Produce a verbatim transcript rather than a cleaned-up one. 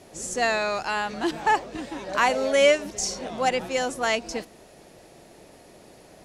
So um, I lived what it feels like to